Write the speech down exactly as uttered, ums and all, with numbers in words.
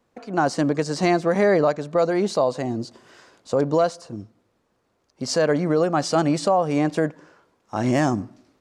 recognized him because his hands were hairy like his brother Esau's hands. So he blessed him. He said, "Are you really my son Esau?" He answered, "I am."